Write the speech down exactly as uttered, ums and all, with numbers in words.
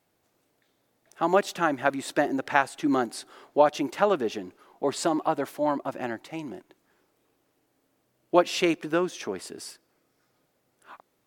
How much time have you spent in the past two months watching television or some other form of entertainment? What shaped those choices?